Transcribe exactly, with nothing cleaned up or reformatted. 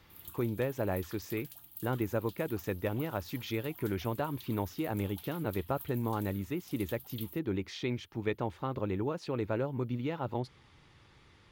Coinbase à la S E C, l'un des avocats de cette dernière a suggéré que le gendarme financier américain n'avait pas pleinement analysé si les activités de l'exchange pouvaient enfreindre les lois sur les valeurs mobilières avancées.